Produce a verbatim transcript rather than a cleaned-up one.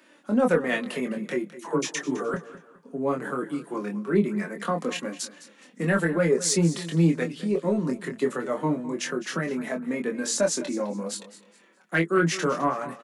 Another man came and paid court to her, won her equal in breeding and accomplishments. In every way it seemed to me that he only could give her the home which her training had made a necessity almost. I urged her on,